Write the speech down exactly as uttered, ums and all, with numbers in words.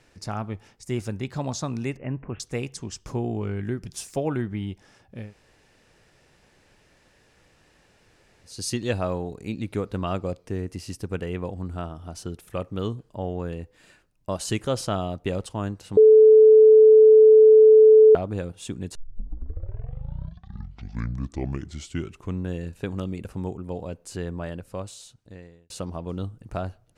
etape. Stefan, det kommer sådan lidt an på status på øh, løbets forløbige. Øh. Cecilia har jo egentlig gjort det meget godt de, de sidste par dage, hvor hun har, har siddet flot med og, øh, og sikret sig bjergtrøjen som etape her syvende etape. Rimelig dramatisk styrt. Kun øh, fem hundrede meter fra mål, hvor at øh, Marianne Vos, øh, som har vundet et par